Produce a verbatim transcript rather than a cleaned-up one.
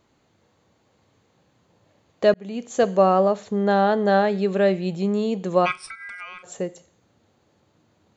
Таблица баллов на на Евровидении двадцать двадцать